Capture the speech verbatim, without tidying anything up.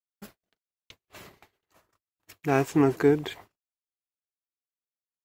That's not good.